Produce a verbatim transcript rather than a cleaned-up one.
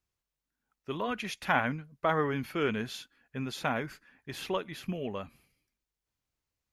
The largest town, Barrow-in-Furness, in the south, is slightly smaller.